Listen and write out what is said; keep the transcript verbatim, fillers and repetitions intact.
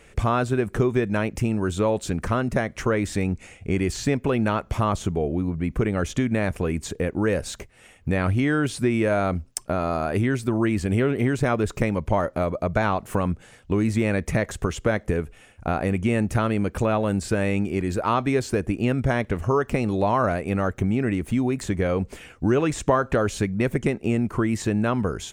positive COVID nineteen results and contact tracing, it is simply not possible. We would be putting our student athletes at risk. Now, here's the uh, uh, here's the reason. Here, here's how this came apart uh, about from Louisiana Tech's perspective. Uh, and again, Tommy McClellan saying it is obvious that the impact of Hurricane Laura in our community a few weeks ago really sparked our significant increase in numbers.